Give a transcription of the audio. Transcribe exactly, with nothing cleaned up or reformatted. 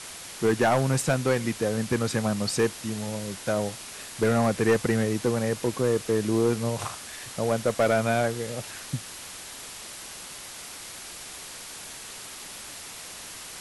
Pero ya uno estando en literalmente, no sé, mano, séptimo, octavo, ver una materia de primerito con ese poco de peludos, no, no aguanta para nada, weón.